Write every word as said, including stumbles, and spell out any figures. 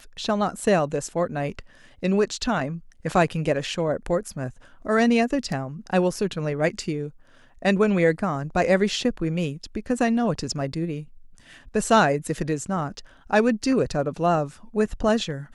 shall not sail this fortnight, in which time, if I can get ashore at Portsmouth or any other town, I will certainly write to you, and when we are gone, by every ship we meet, because I know it is my duty. Besides, if it is not, I would do it out of love, with pleasure,